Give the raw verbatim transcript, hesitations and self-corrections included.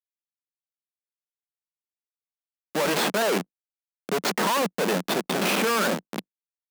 What is faith? It's confidence. It's assurance.